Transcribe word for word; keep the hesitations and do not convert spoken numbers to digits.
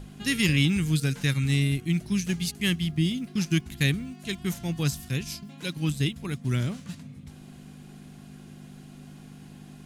des verrines, vous alternez une couche de biscuit imbibé, une couche de crème, quelques framboises fraîches, de la groseille pour la couleur.